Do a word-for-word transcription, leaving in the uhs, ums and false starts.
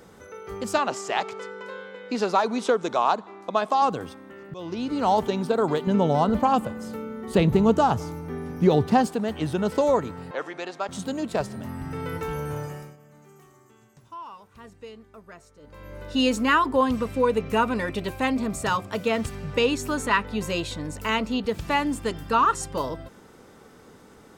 It's not a sect. He says, I, we serve the God of my fathers, believing all things that are written in the law and the prophets. Same thing with us. The Old Testament is an authority, every bit as much as the New Testament. Paul has been arrested. He is now going before the governor to defend himself against baseless accusations, and he defends the gospel